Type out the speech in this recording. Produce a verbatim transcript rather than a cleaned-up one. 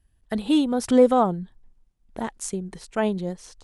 and he must live on. That seemed the strangest.